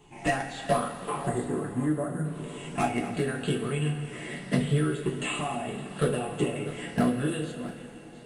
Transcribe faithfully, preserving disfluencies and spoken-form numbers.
that spot. I hit the review button, I hit Dinner Cape Arena, and here's the tide for that day. Now this one.